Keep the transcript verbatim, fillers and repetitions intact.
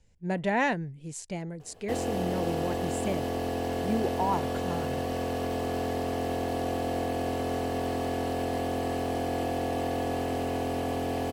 Madame, he stammered, scarcely knowing what he said, you are kind.